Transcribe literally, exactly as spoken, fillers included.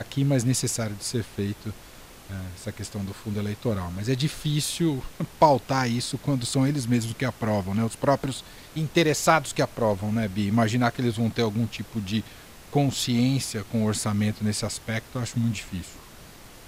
aqui mais necessário de ser feito é, essa questão do fundo eleitoral. Mas é difícil pautar isso quando são eles mesmos que aprovam, né? Os próprios interessados que aprovam, né, Bi? Imaginar que eles vão ter algum tipo de consciência com o orçamento nesse aspecto, eu acho muito difícil.